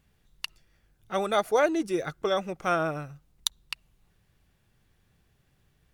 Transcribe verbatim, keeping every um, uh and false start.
Ahunafo ani gye akplɔ ho paa.